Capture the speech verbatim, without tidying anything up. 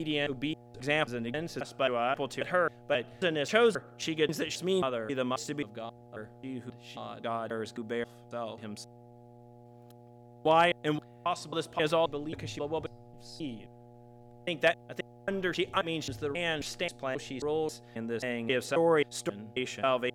to be examples and against us, but able to her, but in his chose her, she gets that she means mother, the must be of God, or she who God or is who bear himself. Why and possible this is all believe because she will see. I think that I think under she I mean she's the man stands plan she rolls in this thing of story story salvation